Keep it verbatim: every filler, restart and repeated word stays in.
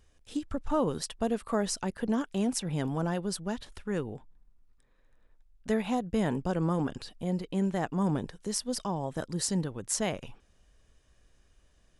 He proposed, but of course I could not answer him when I was wet through. There had been but a moment, and in that moment this was all that Lucinda would say.